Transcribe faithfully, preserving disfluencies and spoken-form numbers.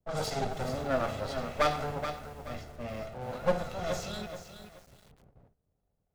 Cuando se termina la relación, cuando, cuando, este, o bueno, todo así,